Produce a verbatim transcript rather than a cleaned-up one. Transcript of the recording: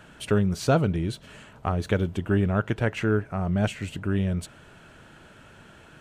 during the seventies. Uh, he's got a degree in architecture, uh, master's degree in